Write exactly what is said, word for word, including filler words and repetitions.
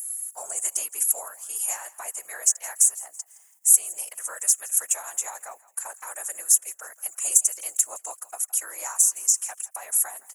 Only the day before, he had, by the merest accident, seen the advertisement for John Jago cut out of a newspaper and pasted into a book of curiosities kept by a friend.